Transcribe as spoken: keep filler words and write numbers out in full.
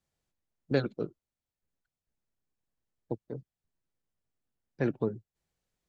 बिल्कुल। ओके। बिल्कुल।